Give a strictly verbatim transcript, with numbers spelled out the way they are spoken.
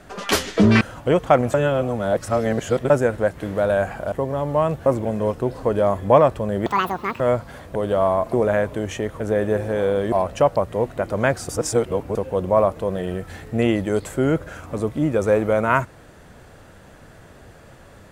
A J harminc numeric Game Show-t azért vettük bele a programban. Azt gondoltuk, hogy a balatoni vitázóknak, hogy a jó lehetőség, ez egy a csapatok, tehát a megszokott balatoni négy-öt fők, azok így az egyben át